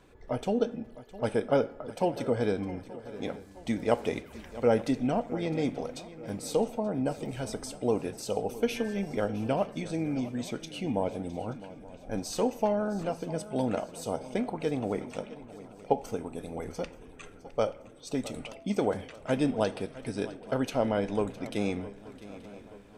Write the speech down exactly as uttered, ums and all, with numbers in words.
I told it, like I, I, I told it to go ahead and, you know, do the update, but I did not re-enable it, and so far nothing has exploded, so officially we are not using the Research Q mod anymore, and so far nothing has blown up, so I think we're getting away with it. Hopefully we're getting away with it, but stay tuned. Either way, I didn't like it, because it, every time I load the game,